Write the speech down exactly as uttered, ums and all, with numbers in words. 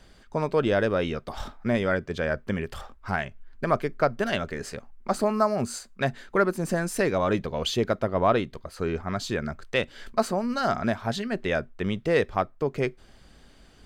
この通りやればいいよとね言われて、じゃあやってみると。はい。でまあ結果出ないわけですよ。まあそんなもんすね。これは別に先生が悪いとか教え方が悪いとかそういう話じゃなくて、まあそんなね初めてやってみてパッと結